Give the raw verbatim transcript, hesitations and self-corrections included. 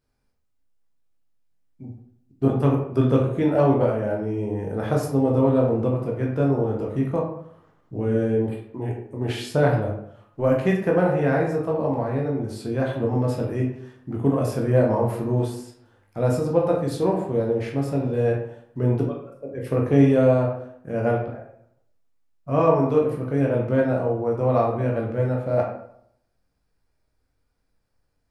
دول دق- دول دقيقين قوي بقى، يعني انا حاسس ان هم دولة منضبطة جدا ودقيقة، ومش م- مش سهلة. واكيد كمان هي عايزة طبقة معينة من السياح، اللي هم مثلا ايه، بيكونوا اثرياء معاهم فلوس، على اساس برضك يصرفوا، يعني مش مثلا آه، من دول مثلا افريقية آه، غلبانة. اه، من دول افريقية غلبانة او دول عربية غلبانة.